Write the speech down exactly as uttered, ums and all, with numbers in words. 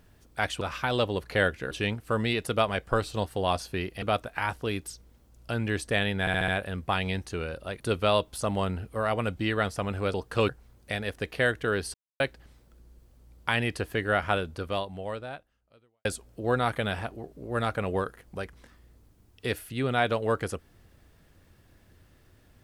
actually a high level of character. For me, it's about my personal philosophy and about the athletes understanding that and buying into it. Like develop someone, or I want to be around someone who has a coach. And if the character is suspect, I need to figure out how to develop more of that. Otherwise, we're not gonna ha- we're not gonna work. Like if you and I don't work as a